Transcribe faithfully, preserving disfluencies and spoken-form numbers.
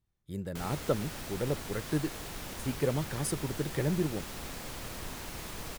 இந்த நாத்தம் குடல புரட்டுது. சீக்கிரமா காசு கொடுத்துட்டு கிளம்பிருவோம்.